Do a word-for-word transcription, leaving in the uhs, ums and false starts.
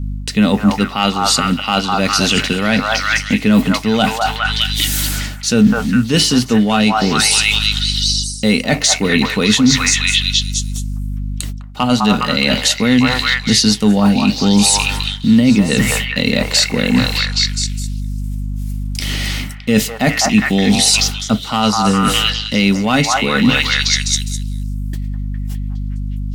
It's going to open to the positive side. Positive x's are to the right. It can open to the left. So this is the y equals ax squared equation. Positive ax squared. This is the y equals negative ax squared. If x equals a positive ay squared,